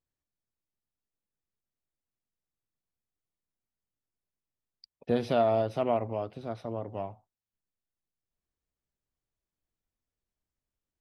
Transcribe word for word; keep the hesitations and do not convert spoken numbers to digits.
تسعة سبعة أربعة، تسعة سبعة أربعة.